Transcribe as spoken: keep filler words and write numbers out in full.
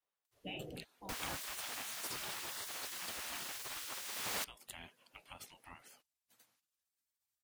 Okay. Healthcare and personal growth.